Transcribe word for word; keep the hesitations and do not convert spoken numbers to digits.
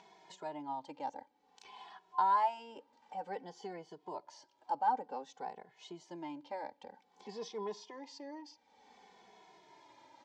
ghostwriting altogether. I have written a series of books about a ghostwriter. She's the main character. Is this your mystery series?